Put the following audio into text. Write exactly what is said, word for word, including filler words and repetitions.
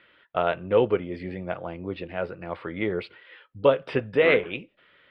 Uh, nobody is using that language and hasn't now for years. But today,